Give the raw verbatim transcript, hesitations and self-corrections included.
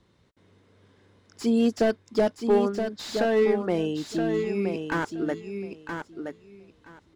資質一般，雖未至於壓力